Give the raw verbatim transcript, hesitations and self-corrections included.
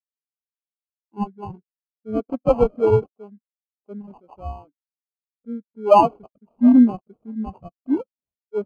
Oigan, ¿a qué te refieres con, con eso? O sea, si tú haces tus firmas, tus firmas así, pues